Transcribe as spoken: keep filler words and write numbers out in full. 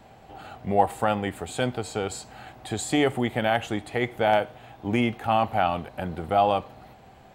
more friendly for synthesis, to see if we can actually take that lead compound and develop